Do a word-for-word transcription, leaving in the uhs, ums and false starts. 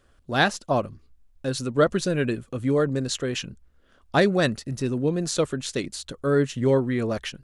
Last autumn, as the representative of your administration, I went into the women's suffrage states to urge your re-election.